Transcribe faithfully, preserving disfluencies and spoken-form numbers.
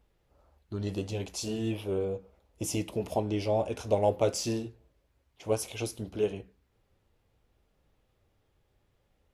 Donner des directives, euh, essayer de comprendre les gens, être dans l'empathie. Tu vois, c'est quelque chose qui me plairait.